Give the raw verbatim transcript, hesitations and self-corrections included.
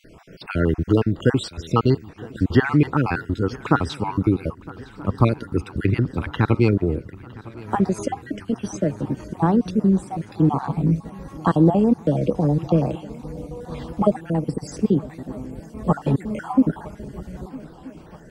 starring Glenn Close as Sonny and Jeremy Irons as Klaus von Bülow, a part that was to win him an Academy Award. On December twenty-seventh, nineteen seventy-nine, I lay in bed all day, whether I was asleep or in a coma.